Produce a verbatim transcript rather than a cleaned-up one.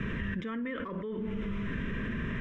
জন্মের অব্য